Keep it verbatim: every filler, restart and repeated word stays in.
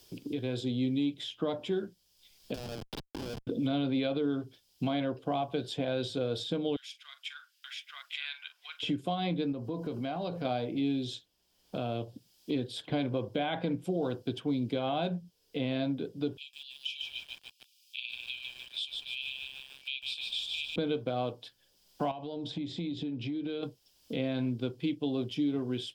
It has a unique structure. Uh, none of the other minor prophets has a similar structure. And what you find in the book of Malachi is uh, it's kind of a back and forth between God and the people about problems he sees in Judah, and the people of Judah respond